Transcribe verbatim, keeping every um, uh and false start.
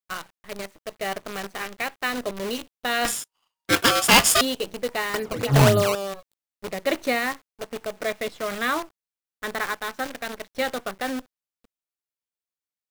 uh, hanya sekedar teman seangkatan, komunitas, organisasi kayak gitu kan. Tapi kalau udah kerja lebih ke profesional antara atasan rekan kerja atau bahkan